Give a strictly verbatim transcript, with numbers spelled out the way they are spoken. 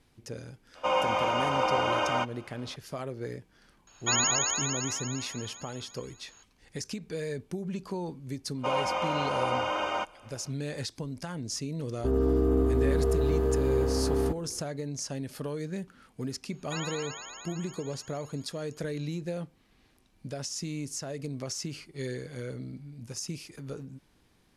Temperamento lateinamerikanische Farbe und auch immer diese Mischung Spanisch-Deutsch. Es gibt äh, Publikum, wie zum Beispiel, äh, das mehr spontan sind oder in der ersten Lied äh, sofort sagen seine Freude. Und es gibt andere Publikum, was brauchen zwei, drei Lieder, dass sie zeigen, was sich, äh, äh, dass sich,